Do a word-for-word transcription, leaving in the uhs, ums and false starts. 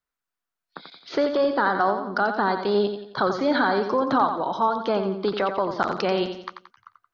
司機大佬唔該快啲，頭先喺觀塘禾康徑跌咗部手機